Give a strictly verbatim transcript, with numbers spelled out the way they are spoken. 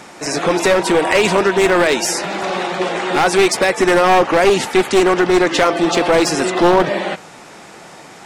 As it comes down to an eight hundred metre race. As we expected in all great fifteen hundred metre championship races, it's good